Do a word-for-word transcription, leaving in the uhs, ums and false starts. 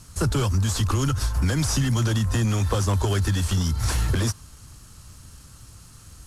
du cyclone, même si les modalités n'ont pas encore été définies. Les